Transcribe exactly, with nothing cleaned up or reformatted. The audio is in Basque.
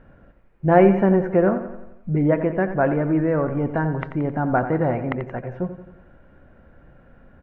Nahi izan ezkero, bilaketak baliabide horietan guztietan batera egin ditzakezu.